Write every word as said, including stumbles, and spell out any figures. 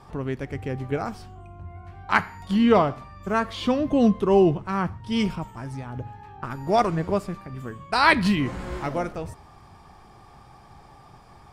Aproveitar que aqui é de graça. Aqui, ó. Traction Control. Aqui, rapaziada. Agora o negócio vai ficar de verdade. Agora tá...